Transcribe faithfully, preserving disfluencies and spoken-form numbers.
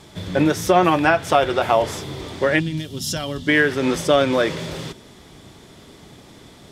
And the sun on that side of the house, we're ending it with sour beers and the sun like